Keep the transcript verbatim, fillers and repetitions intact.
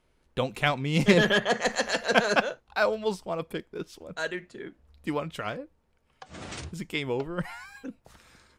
Don't count me in. I almost want to pick this one. I do too. Do you want to try it? Is it game over?